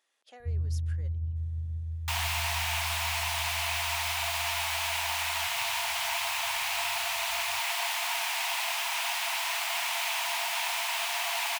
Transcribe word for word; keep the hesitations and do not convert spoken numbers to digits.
Carrie was pretty.